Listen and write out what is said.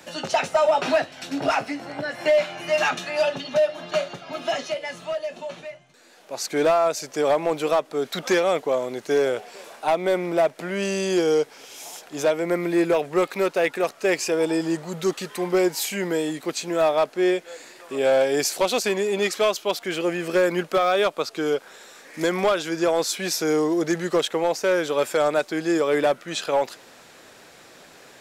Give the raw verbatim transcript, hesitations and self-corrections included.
Sous chaque ça ou après, m'bra financer, c'est la créole, vivre monter, pour faire jeunesse, voler, pomper. Parce que là, c'était vraiment du rap tout terrain, quoi. On était à même la pluie. Euh, ils avaient même les, leurs bloc-notes avec leurs textes. Il y avait les, les gouttes d'eau qui tombaient dessus, mais ils continuaient à rapper. Et, euh, et franchement, c'est une, une expérience, je pense, que je revivrai nulle part ailleurs. Parce que même moi, je veux dire, en Suisse, euh, au début, quand je commençais, j'aurais fait un atelier, il y aurait eu la pluie, je serais rentré.